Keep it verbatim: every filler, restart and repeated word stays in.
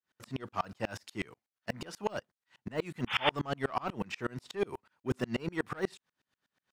in your podcast queue. And guess what? Now you can call them on your auto insurance too with the Name Your Price